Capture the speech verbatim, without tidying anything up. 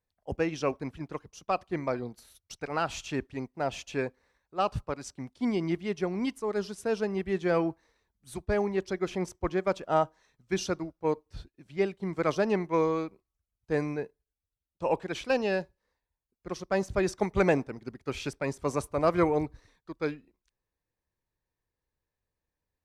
obejrzał ten film trochę przypadkiem, mając czternaście piętnaście lat w paryskim kinie, nie wiedział nic o reżyserze, nie wiedział zupełnie czego się spodziewać, a wyszedł pod wielkim wrażeniem, bo ten, to określenie, proszę Państwa, jest komplementem, gdyby ktoś się z Państwa zastanawiał. On tutaj